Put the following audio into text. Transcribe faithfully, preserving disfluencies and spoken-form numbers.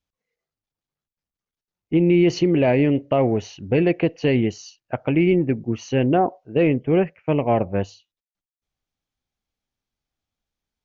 Ini-as i Mlaɛi n Ṭawes: Balak ad tayes, aql-iyi-n deg ussan-a, dayen tura tekfa lɣeṛba-s.